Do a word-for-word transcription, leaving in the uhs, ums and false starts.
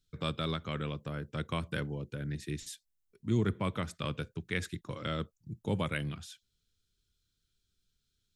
kertaa tällä kaudella tai, tai kahteen vuoteen, niin siis juuri pakasta otettu keskiko, äh, kova rengas.